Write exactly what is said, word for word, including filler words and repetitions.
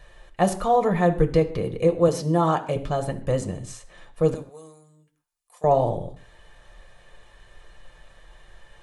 As Calder had predicted, it was not a pleasant business, for the wound crawled.